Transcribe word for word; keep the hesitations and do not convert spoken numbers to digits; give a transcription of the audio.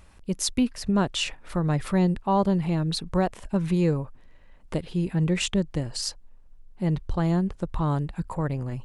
It speaks much for my friend Aldenham's breadth of view that he understood this and planned the pond accordingly.